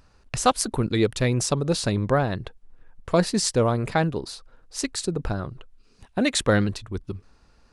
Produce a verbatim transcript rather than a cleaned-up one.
I subsequently obtained some of the same brand, Price's Stearine candles, six to the pound, and experimented with them.